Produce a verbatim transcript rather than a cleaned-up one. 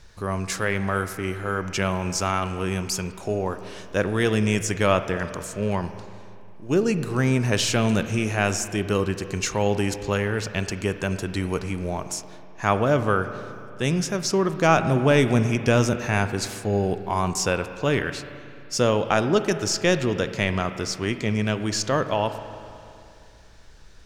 Grum, Trey Murphy, Herb Jones, Zion Williamson core that really needs to go out there and perform. Willie Green has shown that he has the ability to control these players and to get them to do what he wants. However, things have sort of gotten away when he doesn't have his full onset of players. So I look at the schedule that came out this week, and you know, we start off